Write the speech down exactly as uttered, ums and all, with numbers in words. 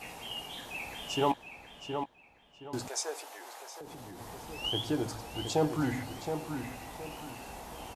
Silence. Silence. Silence. De se casser la figure. De se casser la figure. Trépied ne, ne tient plus. Ne tient plus.